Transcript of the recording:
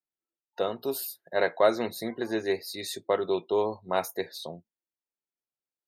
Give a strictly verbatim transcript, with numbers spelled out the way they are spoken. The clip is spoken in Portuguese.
Tantos era quase um simples exercício para o doutor Masterson.